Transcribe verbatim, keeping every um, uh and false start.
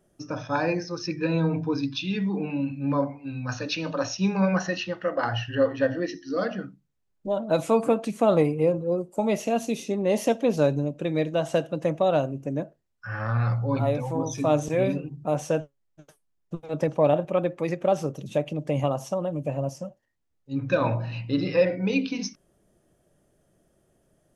faz, você ganha um positivo, um- uma, uma setinha para cima ou uma setinha para baixo. Já, já viu esse episódio? Não, é, foi o que eu te falei. Eu, eu comecei a assistir nesse episódio, no primeiro da sétima temporada, entendeu? Ah, ou Aí eu então vou você fazer tem. a sétima temporada para depois ir para as outras, já que não tem relação, né? Muita relação. Então, ele é meio que eles